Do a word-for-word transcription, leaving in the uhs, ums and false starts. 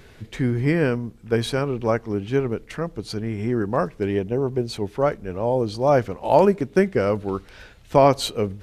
To him, they sounded like legitimate trumpets, and he, he remarked that he had never been so frightened in all his life, and all he could think of were thoughts of